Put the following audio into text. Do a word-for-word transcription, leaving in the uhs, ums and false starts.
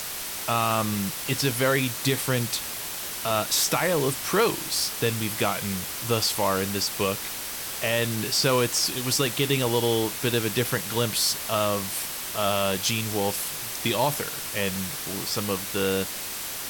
um, it's a very different uh, style of prose than we've gotten thus far in this book. And so it's it was like getting a little bit of a different glimpse of uh, Gene Wolfe, the author, and some of the